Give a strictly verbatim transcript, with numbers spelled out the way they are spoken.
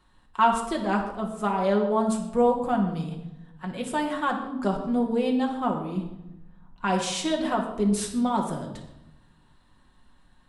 After that, a vial once broke on me, and if I hadn't gotten away in a hurry, I should have been smothered.